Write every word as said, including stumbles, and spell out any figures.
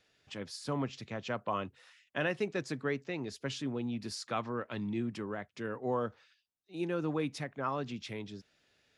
I have so much to catch up on. And I think that's a great thing, especially when you discover a new director or, you know, the way technology changes.